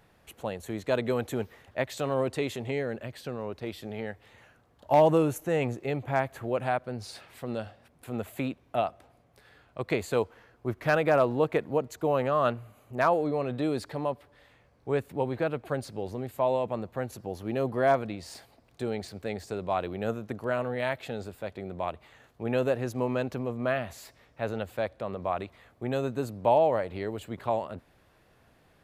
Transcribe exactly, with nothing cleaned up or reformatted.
plane. So he's got to go into an external rotation here, an external rotation here. All those things impact what happens from the, from the feet up. Okay, so we've kind of got to look at what's going on. Now what we want to do is come up with, well, we've got the principles. Let me follow up on the principles. We know gravity's doing some things to the body. We know that the ground reaction is affecting the body. We know that his momentum of mass has an effect on the body. We know that this ball right here, which we call a